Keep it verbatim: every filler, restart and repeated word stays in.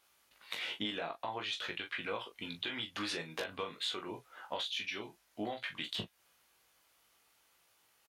Il a enregistré depuis lors une demi-douzaine d'albums solo, en studio ou en public.